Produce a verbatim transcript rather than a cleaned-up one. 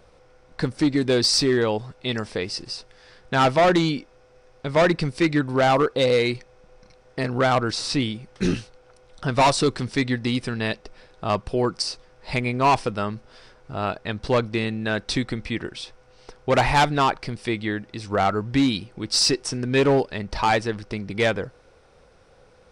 configure those serial interfaces. Now I've already I've already configured router A and router C. I've also configured the Ethernet uh, ports hanging off of them uh, and plugged in uh, two computers. What I have not configured is router B, which sits in the middle and ties everything together.